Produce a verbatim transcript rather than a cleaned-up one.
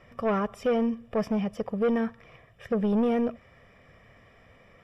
Kroatien, Bosnien-Herzegowina, Slowenien.